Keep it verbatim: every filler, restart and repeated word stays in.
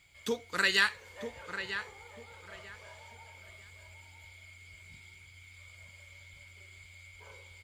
ทุกระยะทุกระยะทุกระยะ